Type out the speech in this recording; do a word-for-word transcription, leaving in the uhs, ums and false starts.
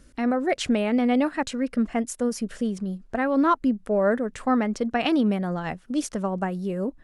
I am a rich man, and I know how to recompense those who please me, but I will not be bored or tormented by any man alive, least of all by you.